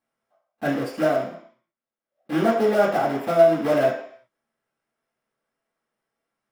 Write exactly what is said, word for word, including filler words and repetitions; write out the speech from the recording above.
الإسلام. إنكما تعرفان ولا